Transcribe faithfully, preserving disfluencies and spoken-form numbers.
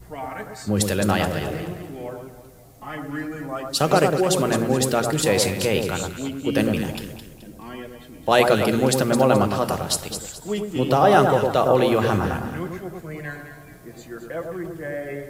muistelen ajatellen. Sakari Kuosmanen muistaa kyseisen keikan, kuten minäkin. Paikankin muistamme molemmat hatarasti, mutta ajankohta oli jo hämärä.